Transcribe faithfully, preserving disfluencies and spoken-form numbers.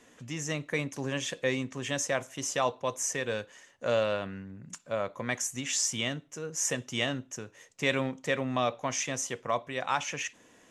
dizem que a inteligência, a inteligência artificial pode ser, uh, uh, como é que se diz, ciente, sentiente, ter, um, ter uma consciência própria. Achas